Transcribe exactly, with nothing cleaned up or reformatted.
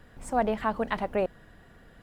สวัสดีค่ะคุณอัฐกฤษ